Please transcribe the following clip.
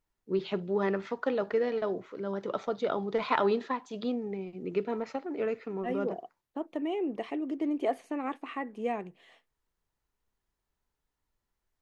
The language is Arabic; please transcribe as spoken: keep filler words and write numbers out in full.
ويحبوها. أنا بافكّر لو كده لو ف لو هتبقى فاضية أو متاحة أو ينفع تيجي ن نجيبها مثلًا، إيه رأيك في الموضوع ده؟ ايوه، طب تمام، ده حلو جدا ان انت اساسا عارفه حد يعني.